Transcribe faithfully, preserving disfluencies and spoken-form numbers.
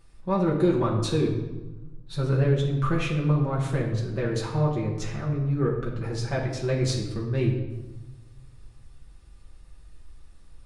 Rather a good one too, so that there is an impression among my friends that there is hardly a town in Europe but has had its legacy from me.